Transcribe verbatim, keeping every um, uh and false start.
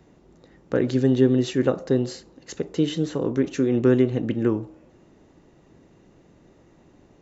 but given Germany's reluctance expectations for A breakthrough in Berlin had been low